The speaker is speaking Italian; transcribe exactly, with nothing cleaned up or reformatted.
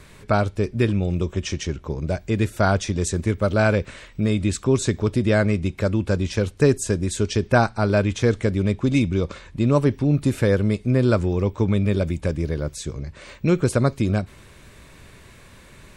parte del mondo che ci circonda, ed è facile sentir parlare nei discorsi quotidiani di caduta di certezze, di società alla ricerca di un equilibrio, di nuovi punti fermi nel lavoro come nella vita di relazione. Noi questa mattina